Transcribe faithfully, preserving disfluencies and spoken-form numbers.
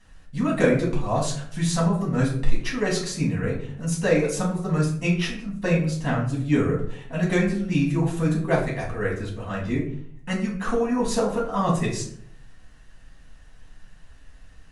You are going to pass through some of the most picturesque scenery and stay at some of the most ancient and famous towns of Europe, and are going to leave your photographic apparatus behind you, and you call yourself an artist.